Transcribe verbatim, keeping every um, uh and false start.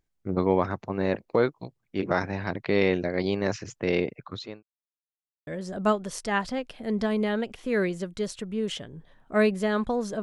Luego vas a poner fuego y vas a dejar que la gallina se esté cociendo. About the static and dynamic theories of distribution are examples of